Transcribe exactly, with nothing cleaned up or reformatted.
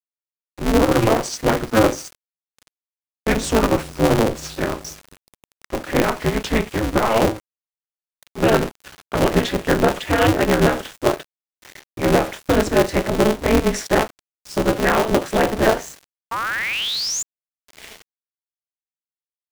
more or less like this, in sort of a formal stance. Okay, after you take your bow, then I want you to take your left hand and your left foot. Your left foot is going to take a little baby step, so that now it looks like this.